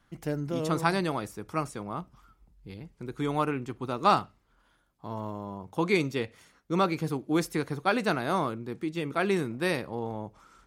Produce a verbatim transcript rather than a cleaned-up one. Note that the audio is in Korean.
이천사 년 영화였어요. 프랑스 영화. 예. 근데 그 영화를 이제 보다가 어 거기에 이제 음악이 계속 오에스티가 계속 깔리잖아요. 근데 비지엠이 깔리는데 어